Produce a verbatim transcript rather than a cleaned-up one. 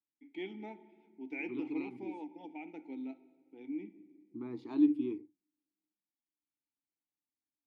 الكلمة وتعد حروفها وهتقف عندك ولا لأ، فاهمني؟ ماشي، ألف ي